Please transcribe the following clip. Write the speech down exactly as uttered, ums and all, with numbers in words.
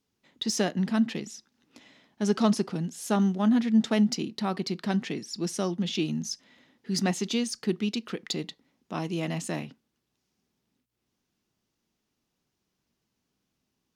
to certain countries. As a consequence, some one hundred twenty targeted countries were sold machines whose messages could be decrypted by the N S A.